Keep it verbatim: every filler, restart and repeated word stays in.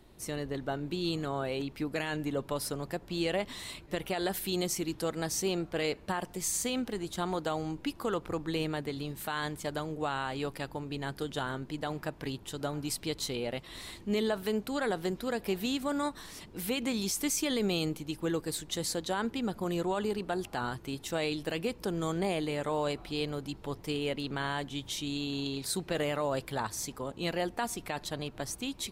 del bambino, e i più grandi lo possono capire, perché alla fine si ritorna sempre, parte sempre diciamo da un piccolo problema dell'infanzia, da un guaio che ha combinato Giampi, da un capriccio, da un dispiacere. Nell'avventura, l'avventura che vivono vede gli stessi elementi di quello che è successo a Giampi, ma con i ruoli ribaltati, cioè il draghetto non è l'eroe pieno di poteri magici, il supereroe classico, in realtà si caccia nei pasticci